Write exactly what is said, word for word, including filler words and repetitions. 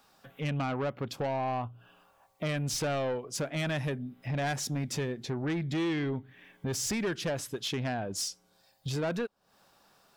in my repertoire. And so so Anna had, had asked me to, to redo this cedar chest that she has. She said, I just,